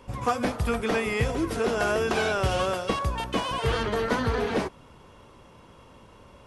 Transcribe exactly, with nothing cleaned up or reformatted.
حبيبته قلي وتالا